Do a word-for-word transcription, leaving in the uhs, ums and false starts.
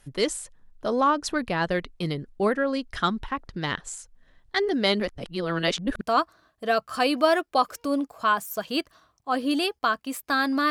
This, the logs were gathered in an orderly, compact mass, and the men र खैबर पख्तुनख्वासहित अहिले पाकिस्तानमा